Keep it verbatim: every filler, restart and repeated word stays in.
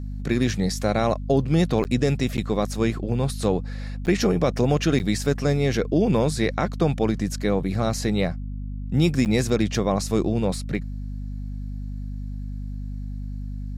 príliš nestaral, odmietol identifikovať svojich únoscov, pričom iba tlmočil ich vysvetlenie, že únos je aktom politického vyhlásenia. Nikdy nezveličoval svoj únos, pri